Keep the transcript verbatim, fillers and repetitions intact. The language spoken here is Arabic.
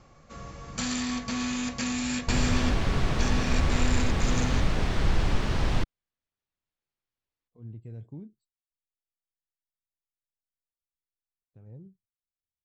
قول لي كده الكود. تمام.